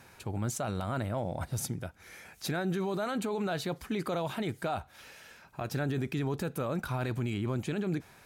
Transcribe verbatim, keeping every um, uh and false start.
조금은 쌀랑하네요 하셨습니다. 지난주보다는 조금 날씨가 풀릴 거라고 하니까 아, 지난주에 느끼지 못했던 가을의 분위기 이번 주에는 좀 느...